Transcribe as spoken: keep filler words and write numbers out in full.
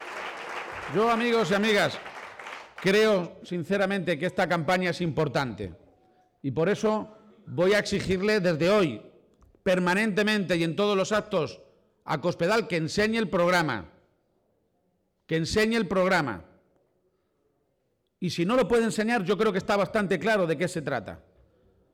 Yo, amigos y amigas, creo sinceramente que esta campaña es importante y por eso voy a exigirle desde hoy, permanentemente y en todos los actos, a Cospedal que enseñe el programa, que enseñe el programa. Y si no lo puede enseñar, yo creo que está bastante claro de qué se trata.